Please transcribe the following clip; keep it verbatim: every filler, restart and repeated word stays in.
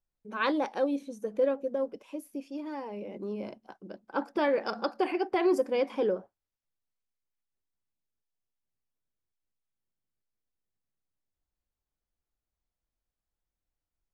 بتعلق قوي في الذاكرة كده وبتحسي فيها يعني اكتر اكتر حاجة بتعمل ذكريات حلوة.